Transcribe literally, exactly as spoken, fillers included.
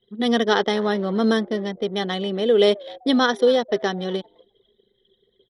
နိုင်ငံတကာအတိုင်းအဝိုင်းကိုမမှန်ကန်ကန်တင်ပြနိုင်လိမ့်မယ်လို့လည်းမြန်မာအစိုးရဘက်ကမျှော်လင့်